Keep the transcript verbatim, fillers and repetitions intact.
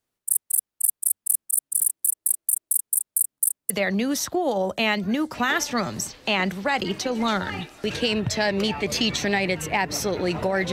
Their new school and new classrooms and ready to learn. We came to meet the teacher night. It's absolutely gorgeous.